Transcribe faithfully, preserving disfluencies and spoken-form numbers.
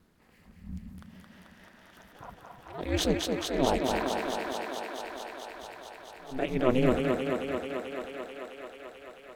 I usually like that. But you don't hear it.